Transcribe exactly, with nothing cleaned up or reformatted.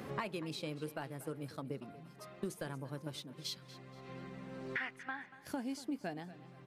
اگه میشه امروز بعد از ظهر میخوام ببینمت. دوست دارم باهات آشنا بشم. حتما. خواهش میکنم.